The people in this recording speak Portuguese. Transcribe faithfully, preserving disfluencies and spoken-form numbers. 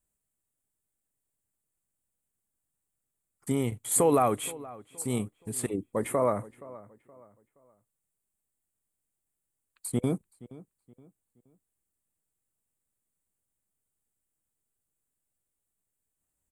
Sim, Soul Out. Sim, eu sei, pode falar. Sim,